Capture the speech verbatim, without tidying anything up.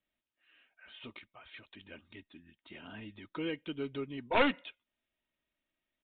Elle s'occupa surtout d'enquêtes de terrain et de collecte de données brutes.